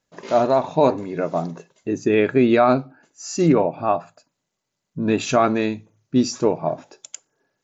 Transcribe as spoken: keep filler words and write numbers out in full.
در آخر می روند. حزقیال سی و هفت نشان بیست و هفت.